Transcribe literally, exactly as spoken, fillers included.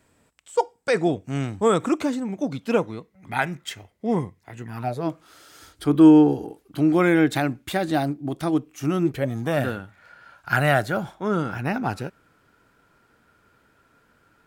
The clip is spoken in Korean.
쏙 빼고 음. 네, 그렇게 하시는 분 꼭 있더라고요. 많죠. 어. 아주 많아서 저도 돈거래를 잘 피하지 않, 못하고 주는 편인데 네. 안 해야죠. 네. 안 해야 맞아요.